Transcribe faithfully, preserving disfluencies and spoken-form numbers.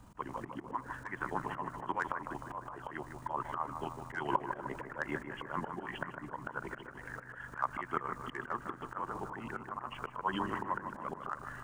vagyunk alig jobban. Egészen pontosan az olajszállító, a hajókkal szállított kőolaj termékekre érvényes szempontból is nem szívem vezetékeskedésre. Tehát két kivétel töltötte az Európai Tanács, a hajónk valamennyi tagország